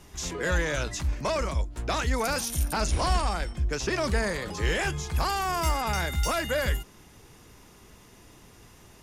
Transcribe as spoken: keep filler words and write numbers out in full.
Experience. Moto dot U S has live casino games. It's time. Play big.